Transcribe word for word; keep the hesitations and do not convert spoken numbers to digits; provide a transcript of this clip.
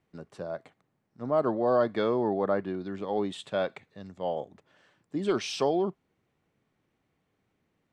in the tech. No matter where I go or what I do, there's always tech involved. These are solar